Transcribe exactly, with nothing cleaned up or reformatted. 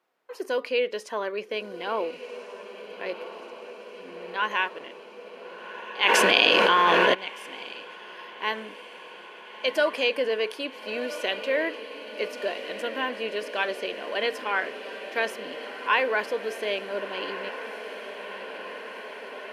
it's okay to just tell everything no. Like, not happening. X-nay, um, the next nay. And it's okay, because if it keeps you centered, it's good. And sometimes you just gotta say no. And it's hard. Trust me. I wrestled with saying no to my evening